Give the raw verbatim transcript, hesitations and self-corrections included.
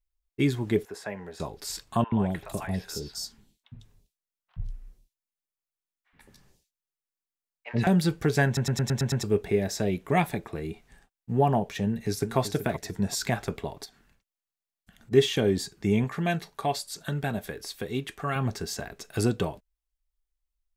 These will give the same results, unlike the ices. In terms of presenting of a P S A graphically, one option is the cost-effectiveness scatter plot. This shows the incremental costs and benefits for each parameter set as a dot.